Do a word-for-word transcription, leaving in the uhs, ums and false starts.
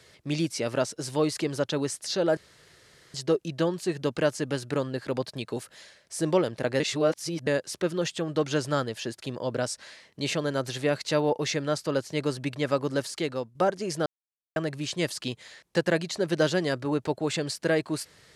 Milicja wraz z wojskiem zaczęły strzelać do idących do pracy bezbronnych robotników. Symbolem tragedii sytuacji z pewnością dobrze znany wszystkim obraz. Niesione na drzwiach ciało osiemnastoletniego Zbigniewa Godlewskiego, bardziej znany Janek Wiśniewski. Te tragiczne wydarzenia były pokłosiem strajku